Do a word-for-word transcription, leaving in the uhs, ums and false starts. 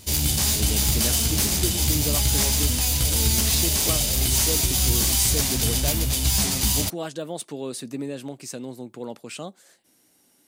Merci beaucoup de nous avoir présenté chez toi celle de Bretagne. Bon courage d'avance pour ce déménagement qui s'annonce donc pour l'an prochain.